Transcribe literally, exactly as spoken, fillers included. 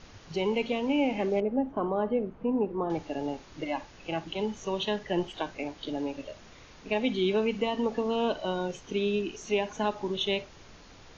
Gender කියන්නේ හැම වෙලෙම සමාජය විසින් නිර්මාණය කරන දෙයක්. ඒ කියන්නේ අපි කියන්නේ සෝෂල් කන්ස්ට්‍රක්ට් එකක් කියලා මේකට. ඒ කියන්නේ අපි ජීව විද්‍යාත්මකව ස්ත්‍රී ස්ත්‍රියක් සහ පුරුෂයෙක්